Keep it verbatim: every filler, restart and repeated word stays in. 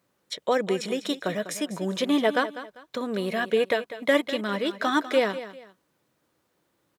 और बिजली की कड़क से गूंजने लगा तो मेरा बेटा डर के मारे कांप गया।